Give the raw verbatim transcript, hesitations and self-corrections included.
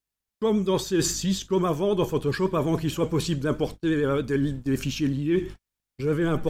comme dans C S six, comme avant dans Photoshop, avant qu'il soit possible d'importer des, des fichiers liés, j'avais importé